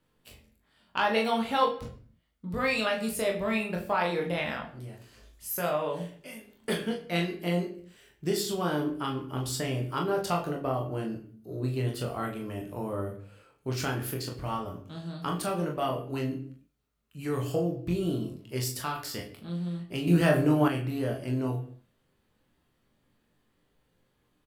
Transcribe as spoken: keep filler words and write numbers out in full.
Uh, they're gonna help bring, like you said, bring the fire down. Yeah. So. And and, and this is why I'm, I'm I'm saying I'm not talking about when we get into an argument or we're trying to fix a problem. Mm-hmm. I'm talking about when your whole being is toxic, mm-hmm. and you have no idea and no